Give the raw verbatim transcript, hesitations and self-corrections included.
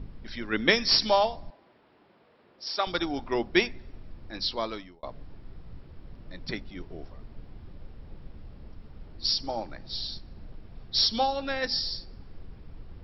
If you remain small, somebody will grow big and swallow you up and take you over. Smallness. Smallness